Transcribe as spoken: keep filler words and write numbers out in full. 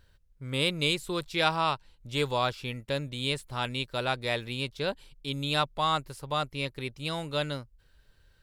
में नेईं सोचेआ हा जे वाशिंगटन दियें स्थानी कला गैलरियें च इन्नियां भांत-सभांतियां कृतियां होङन।